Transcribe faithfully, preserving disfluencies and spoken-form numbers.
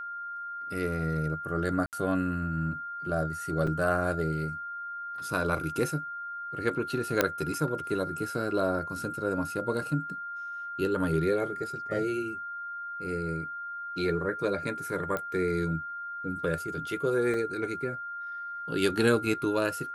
Eh, los problemas son la desigualdad de, o sea, la riqueza. Por ejemplo, Chile se caracteriza porque la riqueza la concentra demasiada poca gente y es la mayoría de la riqueza del Ok. país, eh, y el resto de la gente se reparte un, un pedacito chico de, de lo que queda. O yo creo que tú vas a decir